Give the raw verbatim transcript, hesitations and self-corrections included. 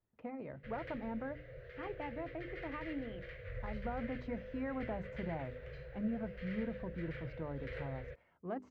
Carrier. Welcome, Amber. Hi, Deborah. Thank you for having me. I love that you're here with us today, and you have a beautiful, beautiful story to tell us. Let's